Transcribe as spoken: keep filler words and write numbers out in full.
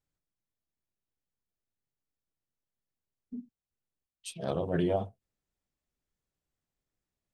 चलो बढ़िया।